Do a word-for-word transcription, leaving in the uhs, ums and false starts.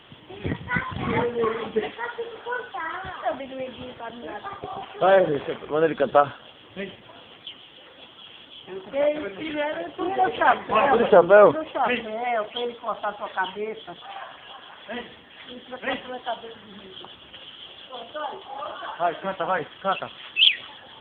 Ay, mana dikata? Eles tiveram tudo no chapéu. Tudo no chapéu? No chapéu, pra ele cortar sua cabeça. Isso vai cortar a cabeça do menino. Vai, canta, vai, canta.